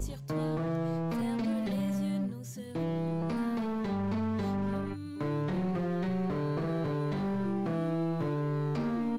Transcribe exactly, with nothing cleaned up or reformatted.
Tire-toi, ferme les yeux, nous serons là.